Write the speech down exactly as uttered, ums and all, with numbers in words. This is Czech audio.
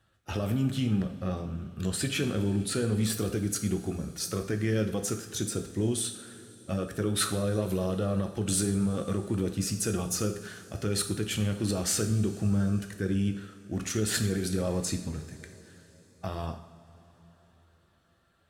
Hlavním tím um, nosičem evoluce je nový strategický dokument. Strategie dvacet třicet plus, uh, kterou schválila vláda na podzim roku dva tisíce dvacet, a to je skutečně jako zásadní dokument, který určuje směry vzdělávací politiky. A